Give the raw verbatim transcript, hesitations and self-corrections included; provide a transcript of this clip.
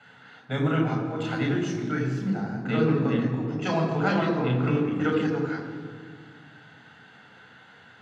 뇌물을 받고 자리를 주기도 했습니다. 그런 네, 것도 네. 있고 국정원 또 할 때도 네, 그런 이렇게도 가.